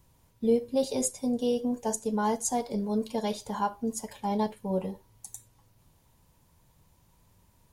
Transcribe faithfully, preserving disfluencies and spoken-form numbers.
Löblich ist hingegen, dass die Mahlzeit in mundgerechte Happen zerkleinert wurde.